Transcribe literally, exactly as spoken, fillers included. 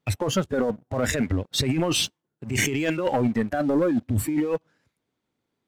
las cosas, pero, por ejemplo, seguimos digiriendo o intentándolo, el tufillo